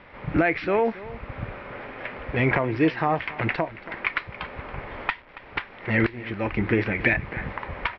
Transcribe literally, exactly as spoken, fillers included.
like so. Then comes this half on top, and everything should lock in place like that.